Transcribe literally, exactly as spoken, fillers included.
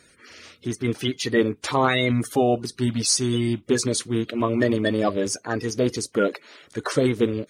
He's been featured in Time, Forbes, B B C, Business Week, among many, many others. And his latest book, The Craving